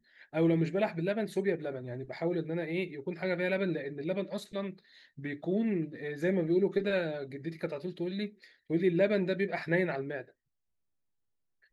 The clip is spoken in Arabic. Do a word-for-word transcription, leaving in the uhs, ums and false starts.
او لو مش بلح باللبن، صوبيا بلبن. يعني بحاول ان انا ايه يكون حاجه فيها لبن، لان اللبن اصلا بيكون آه، زي ما بيقولوا كده. جدتي كانت على طول تقول لي تقول لي اللبن ده بيبقى حنين على المعده.